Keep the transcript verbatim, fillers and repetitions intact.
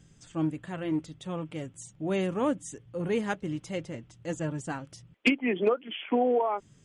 from the current toll gates. Were roads rehabilitated as a result? It is not sure